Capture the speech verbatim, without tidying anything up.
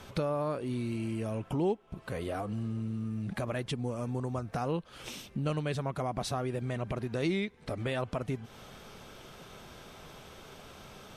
i el club, que hi ha un cabreig monumental, no només amb el que va passar evidentment el partit d'ahir, també el partit